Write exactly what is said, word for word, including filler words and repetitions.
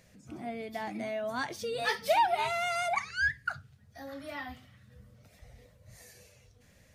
I do not know what she is doing. Olivia.